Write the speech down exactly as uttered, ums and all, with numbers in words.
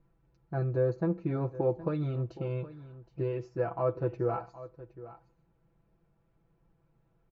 And uh, thank you for pointing this out to us.